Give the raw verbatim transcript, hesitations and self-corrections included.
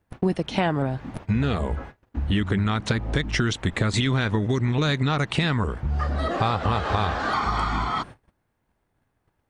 With a camera. No. You cannot take pictures because you have a wooden leg, not a camera. Ha ha ha.